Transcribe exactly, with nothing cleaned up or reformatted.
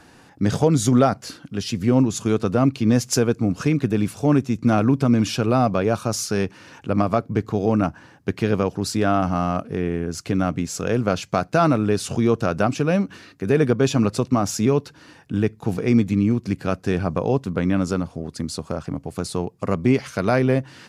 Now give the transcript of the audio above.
מכון זולת לשוויון וזכויות אדם כינס צוות מומחים כדי לבחון את התנהלות הממשלה ביחס למאבק בקורונה בקרב האוכלוסייה הזקנה בישראל והשפעתן על זכויות האדם שלהם, כדי לגבש המלצות מעשיות לקובעי מדיניות לקראת הבאות. ובעניין הזה אנחנו רוצים לשוחח עם הפרופסור רביע חלילה,